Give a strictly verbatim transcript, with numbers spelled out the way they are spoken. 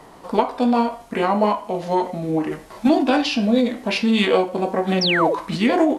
Клактона прямо в море. Ну, дальше мы пошли по направлению к Пьеру